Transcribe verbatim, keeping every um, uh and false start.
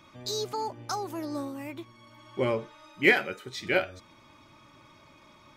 evil overlord. Well, yeah, that's what she does.